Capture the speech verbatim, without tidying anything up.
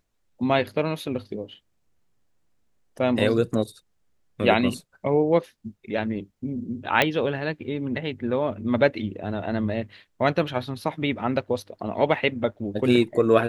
هما هيختاروا نفس الاختيار. فاهم هي قصدي؟ وجهة نظر، وجهة يعني نظر. هو في يعني م- عايز اقولها لك ايه من ناحيه اللي هو مبادئي. انا انا ما هو انت مش عشان صاحبي يبقى عندك واسطه. انا اه بحبك وكل اكيد كل حاجه. واحد